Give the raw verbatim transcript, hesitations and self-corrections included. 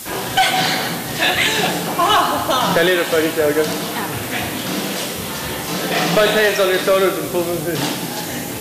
Can I leave it for you, Helga? Put hands on your shoulders and pull them in.